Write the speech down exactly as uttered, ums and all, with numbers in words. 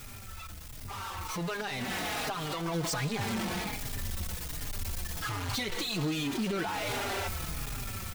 副本来当中拢知影，这个智慧伊都来。